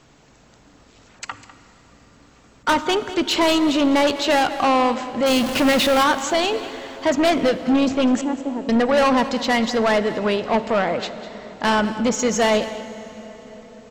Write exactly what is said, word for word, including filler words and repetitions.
I think the change in nature of the commercial art scene has meant that new things have to happen, that we all have to change the way that we operate. Um, this is a